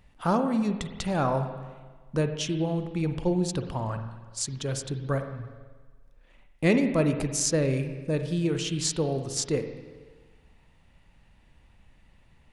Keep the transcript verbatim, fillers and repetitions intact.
How are you to tell that she won't be imposed upon? Suggested Breton. Anybody could say that he or she stole the stick.